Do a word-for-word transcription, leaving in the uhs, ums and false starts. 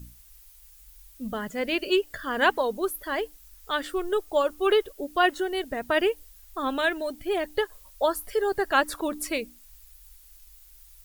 বাজারের এই খারাপ অবস্থায় আসন্ন কর্পোরেট উপার্জনের ব্যাপারে আমার মধ্যে একটা অস্থিরতা কাজ করছে।